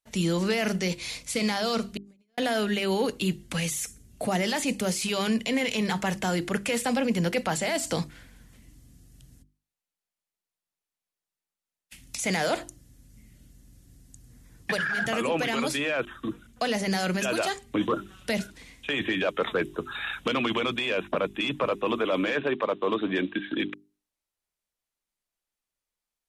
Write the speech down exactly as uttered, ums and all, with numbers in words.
Partido Verde. Senador, bienvenido a la W y pues, ¿cuál es la situación en el en apartado y por qué están permitiendo que pase esto? Senador. Bueno, mientras Aló, recuperamos... Muy buenos días. Hola, senador, ¿me ya, escucha? Ya. Muy bueno. Per... Sí, sí, ya, perfecto. Bueno, muy buenos días para ti, para todos los de la mesa y para todos los oyentes.